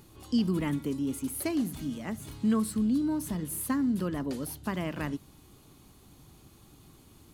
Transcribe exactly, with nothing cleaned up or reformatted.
Y durante dieciséis días nos unimos alzando la voz para erradicar